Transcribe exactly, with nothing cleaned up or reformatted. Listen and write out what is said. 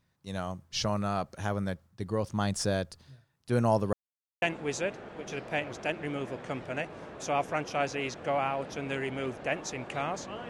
you know, showing up, having the, the growth mindset, yeah. doing all the right. Dent Wizard, which is a paintings dent removal company. So our franchisees go out and they remove dents in cars.